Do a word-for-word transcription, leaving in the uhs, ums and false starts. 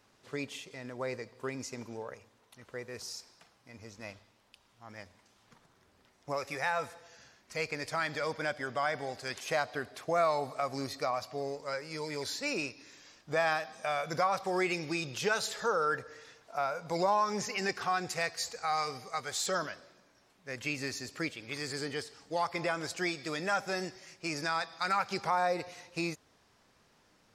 preach in a way that brings him glory. We pray this in his name. Amen. Well, if you have taken the time to open up your Bible to chapter twelve of Luke's Gospel, uh, you'll, you'll see that uh, the Gospel reading we just heard uh, belongs in the context of, of a sermon that Jesus is preaching. Jesus isn't just walking down the street doing nothing. He's not unoccupied. He's